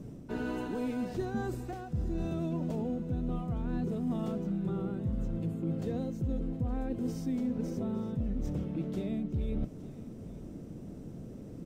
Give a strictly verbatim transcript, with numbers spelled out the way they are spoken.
We just have to open our eyes, our hearts and minds. If we just look right, we'll see the signs. We can't keep